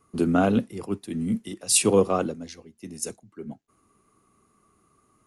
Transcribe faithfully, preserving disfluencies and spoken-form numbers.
de mâle est retenu et assurera la majorité des accouplements.